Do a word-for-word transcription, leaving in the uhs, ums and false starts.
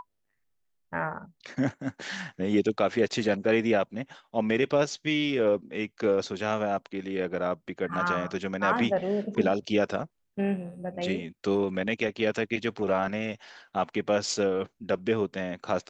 हाँ। नहीं, ये तो काफी अच्छी जानकारी दी आपने। और मेरे पास भी अ, एक अ, सुझाव है आपके लिए, अगर आप भी करना चाहें हाँ। तो, जो मैंने हाँ अभी जरूर। फिलहाल किया था। हम्म हम्म, जी, बताइए। तो मैंने क्या किया था कि जो पुराने आपके पास अ, डब्बे होते हैं, खास